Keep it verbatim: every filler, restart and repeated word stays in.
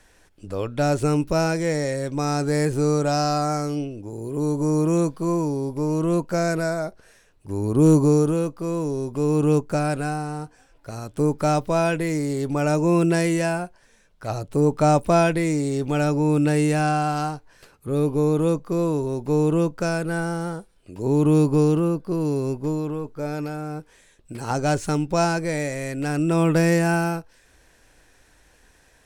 ದೊಡ್ಡ ಸಂಪಾಗೆ ಮಾದೇಶೂರ ಗುರು ಗುರುಕು ಗುರುಕನ ಗುರು ಗುರುಕು ಗುರುಕನ ಕಾತು ಕಾಪಾಡಿ ಮಳಗುನಯ್ಯ ಕಾತು ಕಾಪಾಡಿ ಮಳಗುನಯ್ಯ ರು ಗುರುಕು ಗುರುಕನ ಗುರು ಗುರುಕು ಗುರುಕನ ನಾಗ ಸಂಪಾಗೆ ನನ್ನೊಡೆಯ